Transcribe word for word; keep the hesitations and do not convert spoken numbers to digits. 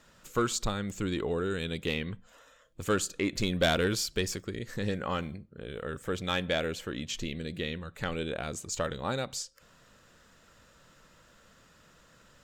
First time through the order in a game, the first eighteen batters basically, and on or first nine batters for each team in a game are counted as the starting lineups.